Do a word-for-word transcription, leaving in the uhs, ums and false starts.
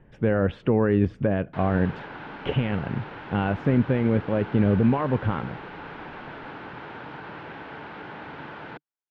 there are stories that aren't canon. Uh, same thing with, like, you know, the Marvel comic.